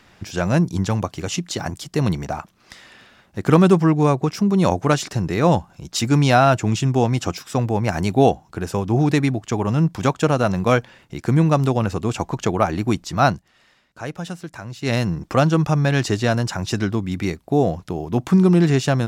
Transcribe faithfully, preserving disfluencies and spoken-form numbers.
주장은 인정받기가 쉽지 않기 때문입니다. 그럼에도 불구하고 충분히 억울하실 텐데요. 지금이야 종신보험이 저축성보험이 아니고 그래서 노후 대비 목적으로는 부적절하다는 걸 금융감독원에서도 적극적으로 알리고 있지만 가입하셨을 당시엔 불안전 판매를 제재하는 장치들도 미비했고 또 높은 금리를 제시하면서